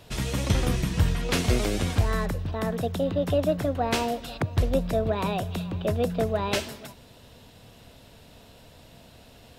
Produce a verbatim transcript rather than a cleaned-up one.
Time to give it, give it away, give it away, give it away.